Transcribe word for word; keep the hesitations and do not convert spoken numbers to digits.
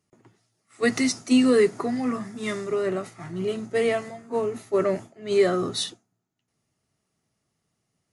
Fue testigo de cómo los miembros de la familia imperial mogol fueron humillados.